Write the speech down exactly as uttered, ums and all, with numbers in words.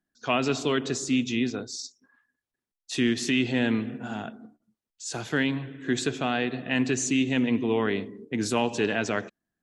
Cause us, Lord, to see Jesus, to see him uh, suffering, crucified, and to see him in glory, exalted as our